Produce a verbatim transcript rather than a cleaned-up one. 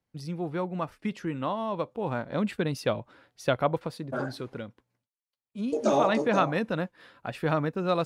desenvolver alguma feature nova, porra, é um diferencial. Você acaba facilitando o É. seu trampo. E em Total, falar em total. ferramenta, né, as ferramentas elas